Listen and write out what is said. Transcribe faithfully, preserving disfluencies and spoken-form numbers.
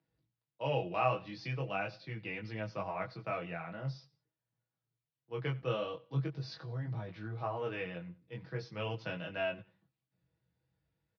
Oh wow, did you see the last two games against the Hawks without Giannis? Look at the look at the scoring by Drew Holiday and, and Chris Middleton, and then